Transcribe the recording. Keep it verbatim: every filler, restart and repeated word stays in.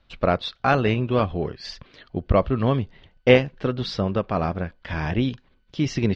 os pratos além do arroz. O próprio nome é tradução da palavra kari, que significa